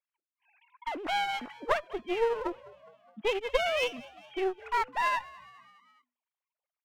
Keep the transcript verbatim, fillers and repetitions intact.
What to do? Day to day to Papa.